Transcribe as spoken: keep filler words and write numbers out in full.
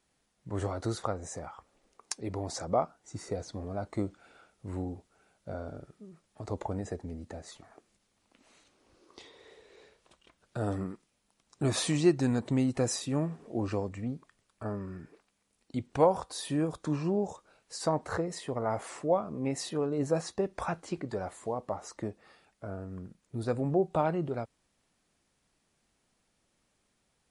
Bonjour à tous frères et sœurs, et bon sabbat si c'est à ce moment-là que vous euh, entreprenez cette méditation. Euh, le sujet de notre méditation aujourd'hui, euh, il porte sur, toujours centré sur la foi, mais sur les aspects pratiques de la foi, parce que euh, nous avons beau parler de la